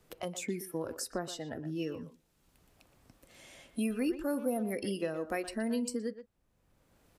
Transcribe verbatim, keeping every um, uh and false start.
and truthful expression of you. You reprogram your ego by turning to the